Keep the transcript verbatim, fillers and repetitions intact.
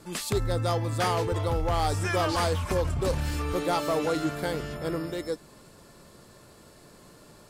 You shit cause I was already gonna ride. You got life fucked up, forgot about where you came. And them niggas